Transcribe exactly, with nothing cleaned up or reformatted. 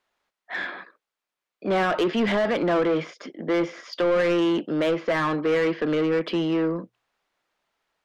Now, if you haven't noticed, this story may sound very familiar to you.